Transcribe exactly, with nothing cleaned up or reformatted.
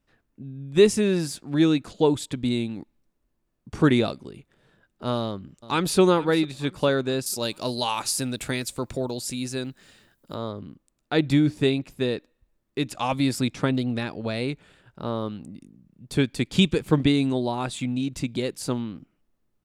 this is really close to being pretty ugly. Um, I'm still not ready to declare this like a loss in the transfer portal season. Um, I do think that it's obviously trending that way. Um, to to keep it from being a loss, you need to get some